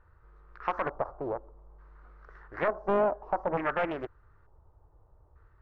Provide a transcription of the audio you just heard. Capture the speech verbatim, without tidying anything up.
حسب التخطيط غزة حسب المباني اللي